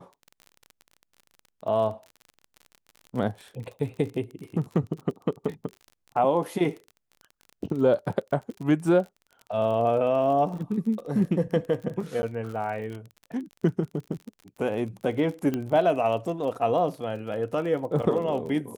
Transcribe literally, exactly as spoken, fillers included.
اه. ماشي. حواوشي. لا. بيتزا. اه. يا ابن اللعيبة. انت انت جبت البلد على طول، خلاص، ما يبقى ايطاليا مكرونة وبيتزا.